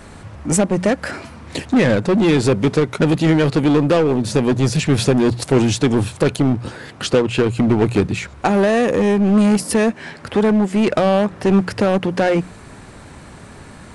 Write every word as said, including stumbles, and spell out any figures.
zabytek? Nie, to nie jest zabytek. Nawet nie wiem, jak to wyglądało, więc nawet nie jesteśmy w stanie odtworzyć tego w takim kształcie, jakim było kiedyś. Ale y, miejsce, które mówi o tym, kto tutaj